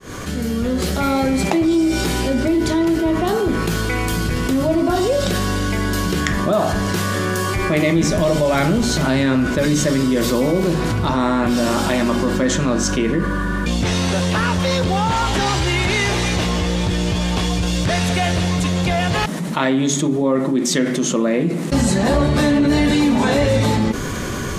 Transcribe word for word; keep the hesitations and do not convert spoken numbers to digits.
It was uh, spending a great time with my family. And what about you? Well, my name is Oro Bolanos. I am thirty-seven years old, and uh, I am a professional skater. I used to work with Cirque du Soleil.